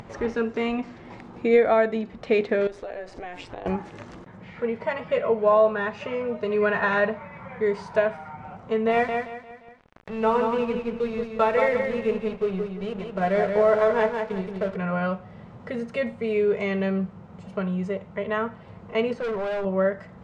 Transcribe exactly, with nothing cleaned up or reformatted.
or something. Here are the potatoes. Let us mash them. When you kind of hit a wall mashing, then you want to add your stuff in there. Non-vegan people use butter, vegan people use vegan butter, or I'm actually going to use coconut oil because it's good for you and I um, just want to use it right now. Any sort of oil will work.